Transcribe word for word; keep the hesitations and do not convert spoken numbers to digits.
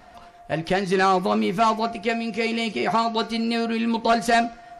الكنز الأعظم إفاضتك منك إليك إحاضة النور المطلسم